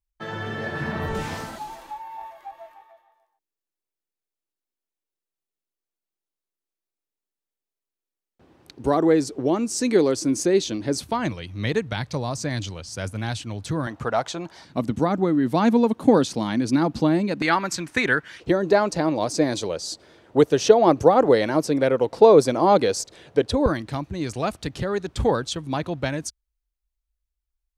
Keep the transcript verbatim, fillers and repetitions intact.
Broadway's One Singular Sensation has finally made it back to Los Angeles, as the national touring production of the Broadway revival of A Chorus Line is now playing at the Ahmanson Theater here in downtown Los Angeles. With the show on Broadway announcing that it'll close in August, the touring company is left to carry the torch of Michael Bennett's